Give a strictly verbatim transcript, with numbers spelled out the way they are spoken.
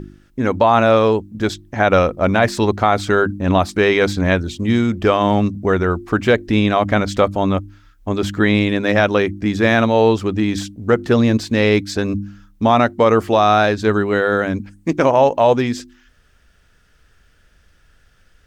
you know, Bono just had a, a nice little concert in Las Vegas and had this new dome where they're projecting all kind of stuff on the on the screen, and they had like these animals with these reptilian snakes and monarch butterflies everywhere, and you know all all these